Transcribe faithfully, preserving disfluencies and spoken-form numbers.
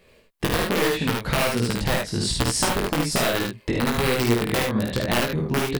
The Declaration of Causes and Taxes specifically cited the inability of the government to adequately